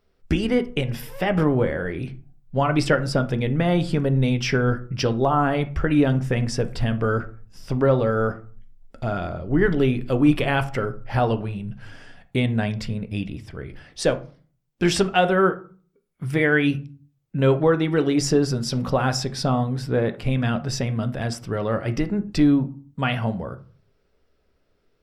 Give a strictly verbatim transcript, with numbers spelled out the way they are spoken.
Beat It in February. Want to be starting something in May. Human Nature. July. Pretty Young Thing. September. Thriller. Uh, weirdly, a week after Halloween in nineteen eighty-three. So there's some other very noteworthy releases and some classic songs that came out the same month as Thriller. I didn't do my homework.